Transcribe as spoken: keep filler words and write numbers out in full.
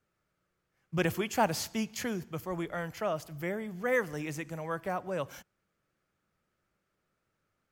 But if we try to speak truth before we earn trust, very rarely is it going to work out well.